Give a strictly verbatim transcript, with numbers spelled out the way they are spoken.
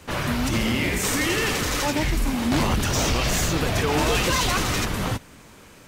私は全てを愛し